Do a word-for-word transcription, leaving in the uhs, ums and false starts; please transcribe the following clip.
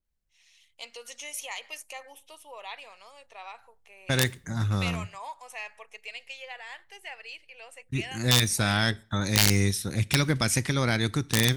Entonces yo decía, ay, pues qué a gusto su horario, ¿no? De trabajo, Pero, que... Pero ajá. no, o sea, porque tienen que llegar antes de abrir y luego se Y- quedan después. Exacto, eso. Es que lo que pasa es que el horario que ustedes